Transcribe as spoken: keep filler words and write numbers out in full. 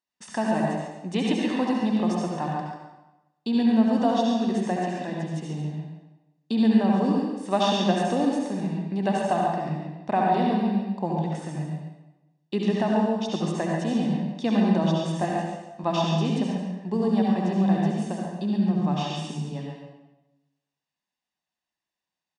Сказать, дети приходят не просто так. Именно вы должны были стать их родителями. Именно вы с вашими достоинствами, недостатками, проблемами, комплексами. И для того, чтобы стать теми, кем они должны стать, вашим детям было необходимо родиться именно в вашей семье.